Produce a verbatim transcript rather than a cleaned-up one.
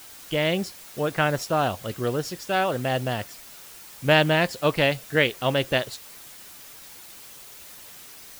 Gangs? What kind of style? Like realistic style or Mad Max? Mad Max? Okay, great. I'll make that.